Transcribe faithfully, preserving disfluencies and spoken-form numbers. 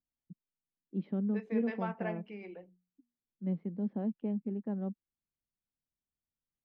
Y yo no Te quiero sientes más comprar. tranquila. Me siento, ¿sabes qué, Angélica? No,